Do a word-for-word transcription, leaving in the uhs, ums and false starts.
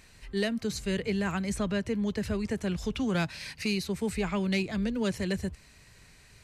لم تسفر إلا عن إصابات متفاوتة الخطورة في صفوف عوني أمن وثلاثة